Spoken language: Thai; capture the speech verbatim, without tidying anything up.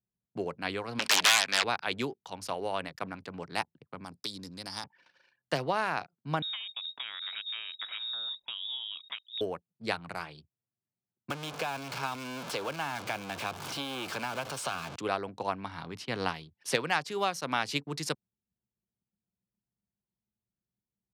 โหวตนายกรัฐมนตรีได้แม้ว่าอายุของสวเนี่ยกำลังจะหมดแล้วอีกประมาณปีหนึ่งเนี่ยนะครับแต่ว่ามันโหวตอย่างไรมันมีการทำเสวนากันนะครับที่คณะรัฐศาสตร์จุฬาลงกรณ์มหาวิทยาลัยเสวนาชื่อว่าสมาชิกวุฒิส